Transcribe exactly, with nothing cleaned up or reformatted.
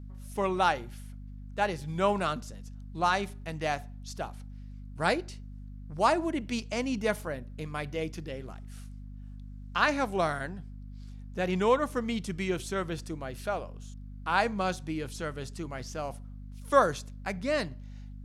for life. That is no nonsense. Life and death stuff, right? Why would it be any different in my day-to-day life? I have learned that in order for me to be of service to my fellows, I must be of service to myself first. Again,